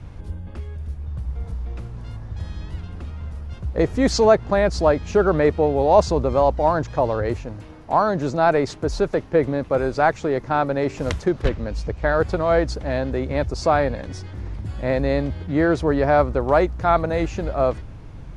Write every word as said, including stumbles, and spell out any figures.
A few select plants like sugar maple will also develop orange coloration. Orange is not a specific pigment, but is actually a combination of two pigments, the carotenoids and the anthocyanins. And in years where you have the right combination of